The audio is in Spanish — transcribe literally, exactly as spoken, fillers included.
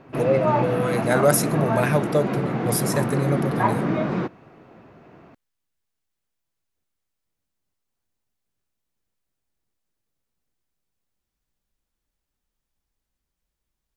como en algo así como más autóctono. No sé si has tenido la oportunidad.